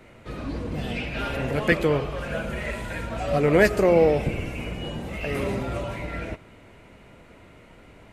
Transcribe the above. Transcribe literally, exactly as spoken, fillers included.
Respecto a lo nuestro, eh,